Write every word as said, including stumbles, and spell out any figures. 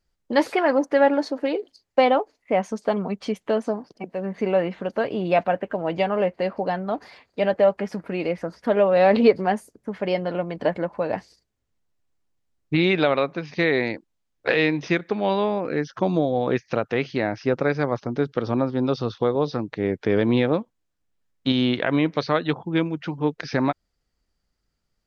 No es que me guste verlos sufrir, pero se asustan muy chistoso, entonces sí lo disfruto y aparte como yo no lo estoy jugando, yo no tengo que sufrir eso, solo veo a alguien más sufriéndolo mientras lo juega. Sí, la verdad es que en cierto modo es como estrategia, sí atraes a bastantes personas viendo esos juegos, aunque te dé miedo. Y a mí me pasaba, yo jugué mucho un juego que se llama